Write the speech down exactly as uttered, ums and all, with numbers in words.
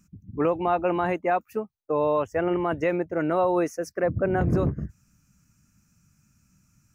બ્લોગમાં આગળ માહિતી આપશું. તો ચેનલમાં જે મિત્રો નવા હોય સબસ્ક્રાઈબ કરી નાખજો.